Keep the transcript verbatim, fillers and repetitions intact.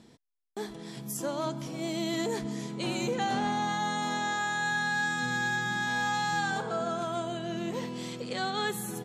talking, yeah, you're